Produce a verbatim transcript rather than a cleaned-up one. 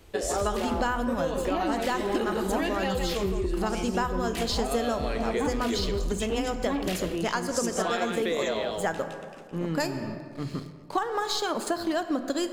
כבר דיברנו על זה, בדקתי מה מצבו הנפשי, כבר דיברנו על זה שזה לא, זה ממשיך וזה נהיה יותר קיצוני, ואז הוא גם מדבר על זה, זה אדום, אוקיי? כל מה שהופך להיות מטריד